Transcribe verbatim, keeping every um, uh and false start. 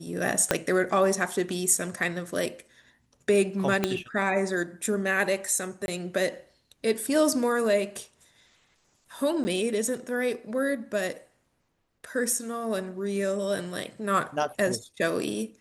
U S. Like there would always have to be some kind of like big money prize or dramatic something, but it feels more like homemade isn't the right word, but personal and real and like not Natural. as showy.